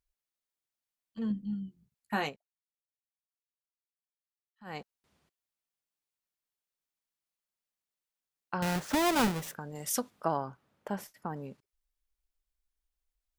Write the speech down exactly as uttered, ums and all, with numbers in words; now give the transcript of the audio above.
うんうん。はい。はい。ああ、そうなんですかね。そっか、確かに。